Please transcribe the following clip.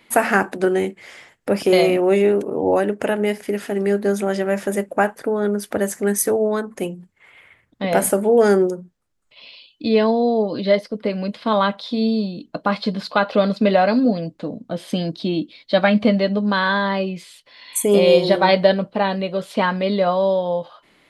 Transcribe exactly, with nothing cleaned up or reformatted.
Passa rápido, né? Porque É. hoje eu olho pra minha filha e falo, meu Deus, ela já vai fazer quatro anos, parece que nasceu ontem. E É. passa voando. E eu já escutei muito falar que a partir dos quatro anos melhora muito, assim, que já vai entendendo mais, é, já vai Sim, dando para negociar melhor.